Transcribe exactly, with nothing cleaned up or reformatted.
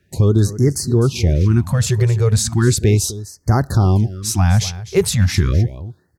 Code is It's Your Show. And of course, you're going to go to squarespace dot com slash It's Your Show.